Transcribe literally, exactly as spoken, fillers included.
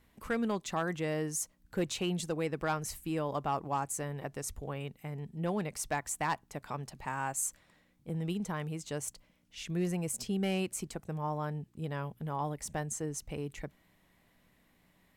criminal charges could change the way the Browns feel about Watson at this point, and no one expects that to come to pass. In the meantime, he's just schmoozing his teammates. He took them all on, you know, an all expenses paid trip.